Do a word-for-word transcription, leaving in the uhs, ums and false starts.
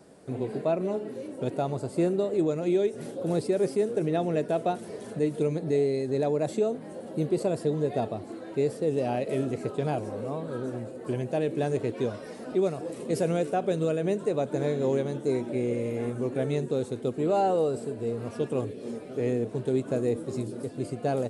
Tenemos que ocuparnos, lo estábamos haciendo y bueno, y hoy, como decía recién, terminamos la etapa de, de, de elaboración y empieza la segunda etapa, que es el, el de gestionarlo, ¿no? El implementar el plan de gestión. Y bueno, esa nueva etapa indudablemente va a tener obviamente que involucramiento del sector privado, de, de nosotros desde el punto de vista de explicitar la